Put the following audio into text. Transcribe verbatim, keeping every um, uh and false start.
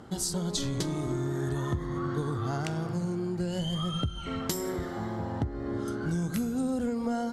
애써 지우려고 하는데 누구를 말